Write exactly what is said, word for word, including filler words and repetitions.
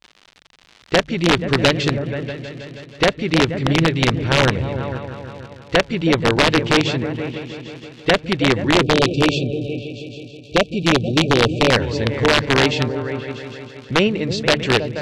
Deputy of Prevention, Deputy of Community Empowerment, Deputy of Eradication, Deputy of Rehabilitation, Deputy of Legal Affairs and Cooperation, Main Inspectorate,